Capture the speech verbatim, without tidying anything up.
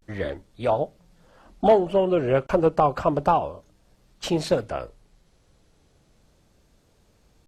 人妖，梦中的人看得到看不到，青色等。